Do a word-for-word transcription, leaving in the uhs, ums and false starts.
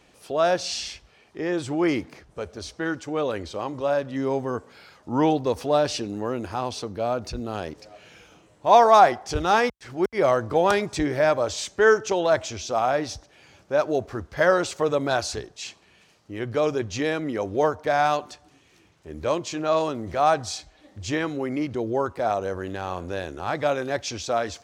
Flesh is weak, but the Spirit's willing. So I'm glad you overruled the flesh and we're in the house of God tonight. All right, tonight we are going to have a spiritual exercise that will prepare us for the message. You go to the gym, you work out, and don't you know, in God's gym we need to work out every now and then. I got an exercise